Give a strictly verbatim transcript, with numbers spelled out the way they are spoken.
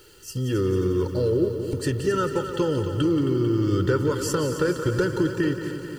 Ici euh, en haut. Donc c'est bien important de d'avoir ça en tête, que d'un côté